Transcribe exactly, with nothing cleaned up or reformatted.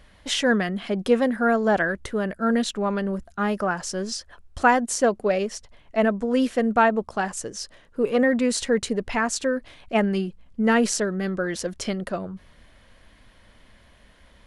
Sherman had given her a letter to an earnest woman with eyeglasses, plaid silk waist, and a belief in Bible classes, who introduced her to the pastor and the nicer members of Tincomb.